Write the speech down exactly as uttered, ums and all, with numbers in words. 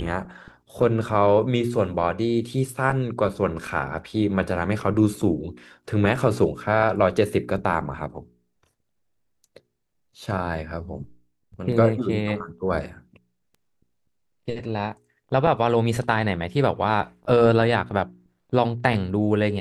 เงี้ยคนเขามีส่วนบอดี้ที่สั้นกว่าส่วนขาพี่มันจะทำให้เขาดูสูงถึงแม้เขาสูงแค่ร้อยเจ็ดสิบก็ตามอะครับผมใช่ครับผมมันก็อยู่โอเคโอเคที่ตรงนั้นด้วย เก็ตละแล้วแบบว่าเรามีสไตล์ไหนไหมที่แบบว่าเออเราอยากแบบลองแต่งดูอะไรเงี้ย